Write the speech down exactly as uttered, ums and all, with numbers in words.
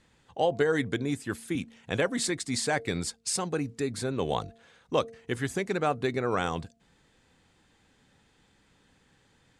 all buried beneath your feet, and every sixty seconds, somebody digs into one. Look, if you're thinking about digging around,